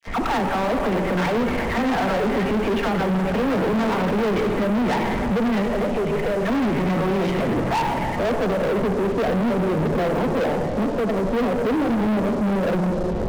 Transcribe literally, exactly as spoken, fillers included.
التواصل الاجتماعي هنأ رئيس السيسي الشعب المصري والأمة العربية الإسلامية ضمن رسالته الإسلامية النبوية الشريفة. وصل الرئيس السيسي المهدي بالدكتور مصطفى فيها كل من الرسمي